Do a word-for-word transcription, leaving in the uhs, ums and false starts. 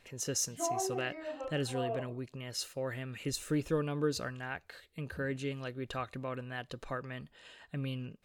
consistency. So that, that has really been a weakness for him. His free throw numbers are not encouraging like we talked about in that department. I mean,